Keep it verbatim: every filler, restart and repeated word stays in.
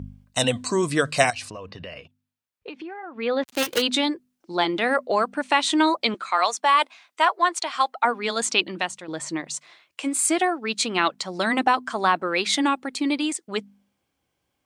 and improve your cash flow today. If you're a real estate agent, lender, or professional in Carlsbad that wants to help our real estate investor listeners, consider reaching out to learn about collaboration opportunities with